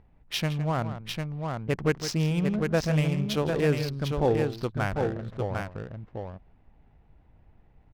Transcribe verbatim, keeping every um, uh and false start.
one. It would seem that an angel is composed of matter and form.